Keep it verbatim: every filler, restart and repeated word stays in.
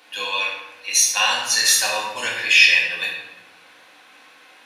espanse e stava ancora crescendo.